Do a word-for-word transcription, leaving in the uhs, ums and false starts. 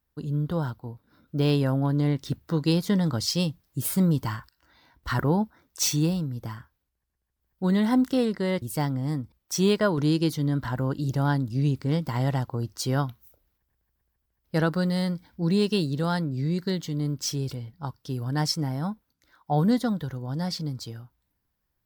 인도하고 내 영혼을 기쁘게 해주는 것이 있습니다. 바로 지혜입니다. 오늘 함께 읽을 이 장은 지혜가 우리에게 주는 바로 이러한 유익을 나열하고 있지요. 여러분은 우리에게 이러한 유익을 주는 지혜를 얻기 원하시나요? 어느 정도로 원하시는지요?